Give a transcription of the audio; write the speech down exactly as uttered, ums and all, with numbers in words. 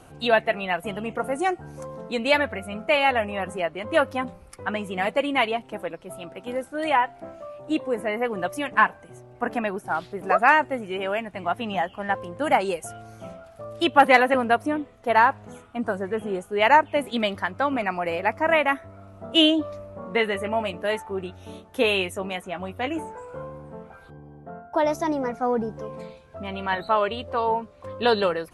iba a terminar siendo mi profesión. Y un día me presenté a la Universidad de Antioquia, a Medicina Veterinaria, que fue lo que siempre quise estudiar, y puse de segunda opción artes, porque me gustaban pues las artes, y yo dije, bueno, tengo afinidad con la pintura y eso. Y pasé a la segunda opción, que era artes. Entonces decidí estudiar artes y me encantó, me enamoré de la carrera, y desde ese momento descubrí que eso me hacía muy feliz. ¿Cuál es tu animal favorito? Mi animal favorito, los loros.